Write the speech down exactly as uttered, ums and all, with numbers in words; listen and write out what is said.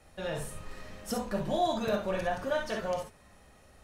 そっか、防具がこれなくなっちゃう可能性